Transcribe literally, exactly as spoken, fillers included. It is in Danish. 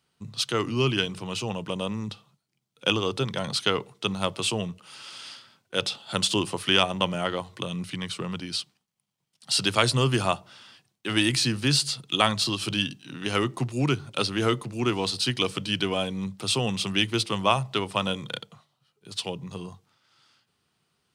skrev yderligere informationer, blandt andet allerede dengang skrev den her person, at han stod for flere andre mærker, blandt andet Phoenix Remedies. Så det er faktisk noget, vi har, jeg vil ikke sige vidst lang tid, fordi vi har jo ikke kunne bruge det. Altså, vi har jo ikke kunne bruge det i vores artikler, fordi det var en person, som vi ikke vidste, hvem var. Det var fra en, jeg tror, den hed